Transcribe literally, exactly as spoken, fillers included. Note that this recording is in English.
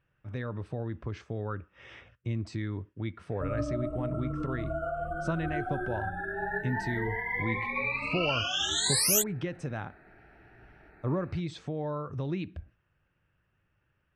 there before we push forward into week four. Did I say week one? Week three. Sunday Night Football into week four. Before we get to that, I wrote a piece for The Leap